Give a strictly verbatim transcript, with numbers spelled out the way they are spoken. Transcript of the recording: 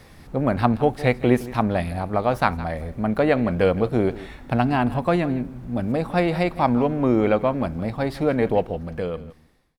ก็เหมือนทำพวกเช็คลิสต์ทำอะไรครับแล้วก็สั่งไปมันก็ยังเหมือนเดิมก็คือพนักงานเขาก็ยังเหมือนไม่ค่อยให้ความร่วมมือแล้วก็เหมือนไม่ค่อยเชื่อในตัวผมเหมือนเดิม